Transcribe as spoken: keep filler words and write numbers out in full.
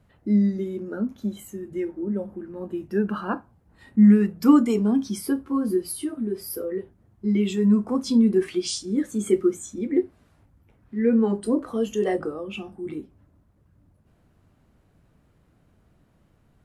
les mains qui se déroulent, l'enroulement des deux bras, le dos des mains qui se pose sur le sol, les genoux continuent de fléchir si c'est possible, le menton proche de la gorge enroulé.